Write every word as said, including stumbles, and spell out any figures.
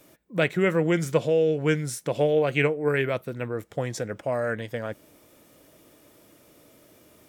like whoever wins the hole wins the hole. Like you don't worry about the number of points under par or anything like that.